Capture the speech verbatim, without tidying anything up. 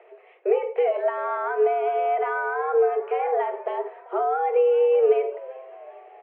मिथिला में राम खेलत होरी मिथ